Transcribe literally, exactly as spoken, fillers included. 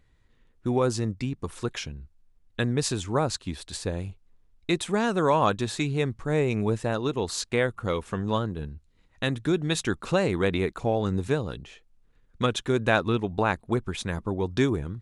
who was in deep affliction, and Missus Rusk used to say, "It's rather odd to see him praying with that little scarecrow from London, and good Mister Clay ready at call in the village. Much good that little black whippersnapper will do him."